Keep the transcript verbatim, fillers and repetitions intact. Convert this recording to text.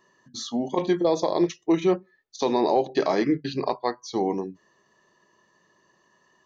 Besucher diverse Ansprüche, sondern auch die eigentlichen Attraktionen.